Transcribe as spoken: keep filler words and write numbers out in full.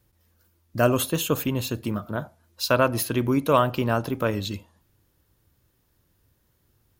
Dallo stesso fine settimana sarà distribuito anche in altri paesi.